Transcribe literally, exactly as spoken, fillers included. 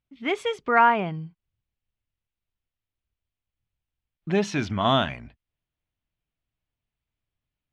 This is Brian. This is mine.